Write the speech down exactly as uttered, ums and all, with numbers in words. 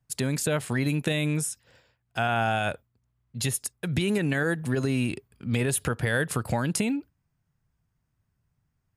doing stuff, reading things. Uh, just being a nerd really made us prepared for quarantine.